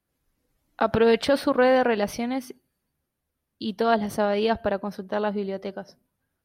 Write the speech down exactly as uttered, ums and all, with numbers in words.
Aprovechó su red de relaciones y todas las abadías para consultar las bibliotecas.